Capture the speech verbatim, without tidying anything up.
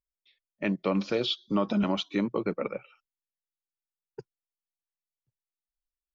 Entonces no tenemos tiempo que perder.